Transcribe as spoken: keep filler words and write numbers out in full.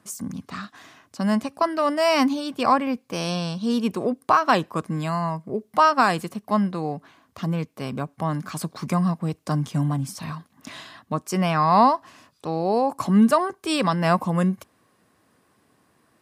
있습니다. 저는 태권도는 헤이디 어릴 때 헤이디도 오빠가 있거든요. 오빠가 이제 태권도 다닐 때 몇 번 가서 구경하고 했던 기억만 있어요. 멋지네요. 또 검정띠 맞나요? 검은띠.